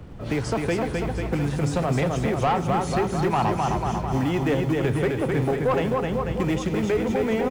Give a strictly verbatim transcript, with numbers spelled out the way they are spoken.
Terça-feira, pelos estacionamentos privados no centro de Manaus. O líder do prefeito afirmou, porém, que neste primeiro momento